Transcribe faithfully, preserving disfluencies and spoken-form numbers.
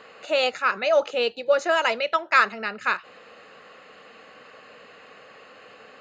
เคค่ะไม่โอเคกิฟต์วอเชอร์อะไรไม่ต้องการทั้งนั้นค่ะ